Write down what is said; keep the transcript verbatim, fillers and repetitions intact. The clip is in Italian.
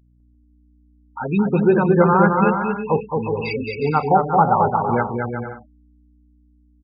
Ha vinto due campionati austriaci e una Coppa d'Austria.